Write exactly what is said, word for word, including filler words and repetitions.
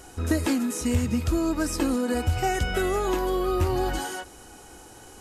तो इनसे भी खूबसूरत है तू।